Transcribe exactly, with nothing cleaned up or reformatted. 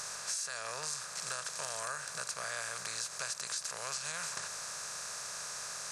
cells that are, that's why I have these plastic straws here.